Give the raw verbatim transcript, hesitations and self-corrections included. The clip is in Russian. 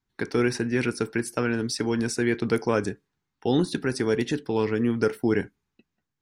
который содержится в представленном сегодня Совету докладе, полностью противоречит положению в Дарфуре.